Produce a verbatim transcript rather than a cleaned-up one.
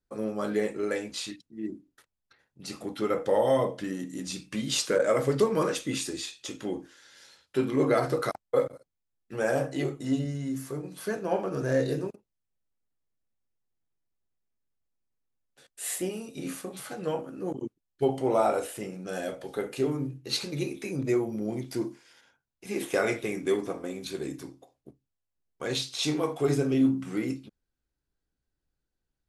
numa le- lente de, de cultura pop e de pista, ela foi tomando as pistas. Tipo, todo lugar tocava, né? E, e foi um fenômeno, né? Eu não, sim, e foi um fenômeno popular, assim, na época, que eu acho que ninguém entendeu muito. Não sei se ela entendeu também direito, mas tinha uma coisa meio Britney.